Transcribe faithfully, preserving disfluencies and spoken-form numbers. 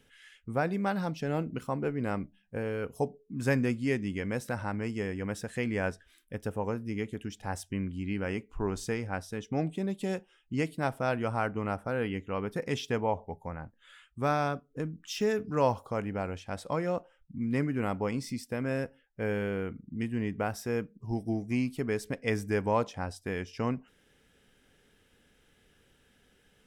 ولی من همچنان میخوام ببینم خب زندگی دیگه مثل همه یا مثل خیلی از اتفاقات دیگه که توش تصمیم گیری و یک پروسه هستش، ممکنه که یک نفر یا هر دو نفر یک رابطه اشتباه بکنن و چه راهکاری براش هست؟ آیا نمیدونم با این سیستم میدونید بحث حقوقی که به اسم ازدواج هستش، چون